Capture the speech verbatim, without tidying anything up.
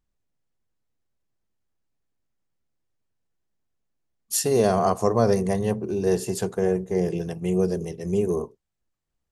Sí, a, a forma de engaño les hizo creer que el enemigo es de mi enemigo.